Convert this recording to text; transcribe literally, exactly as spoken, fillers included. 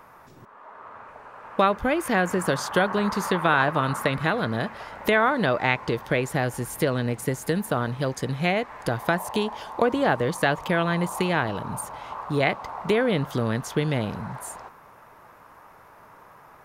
While praise houses are struggling to survive on Saint Helena, there are no active praise houses still in existence on Hilton Head, Daufuskie, or the other South Carolina Sea Islands. Yet, their influence remains.